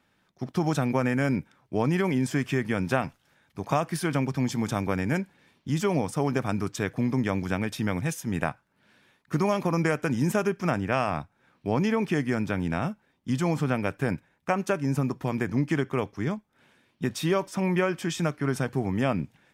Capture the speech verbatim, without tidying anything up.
국토부 장관에는 원희룡 인수위 기획위원장, 또 과학기술정보통신부 장관에는 이종호 서울대 반도체 공동연구장을 지명을 했습니다. 그동안 거론되었던 인사들뿐 아니라 원희룡 기획위원장이나 이종호 소장 같은 깜짝 인선도 포함돼 눈길을 끌었고요. 지역 성별 출신 학교를 살펴보면